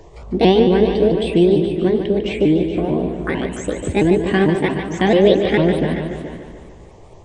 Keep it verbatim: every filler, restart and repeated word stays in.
Then one, two, three, one, two, three, four, five, six, seven pounds, sorry, eight pounds.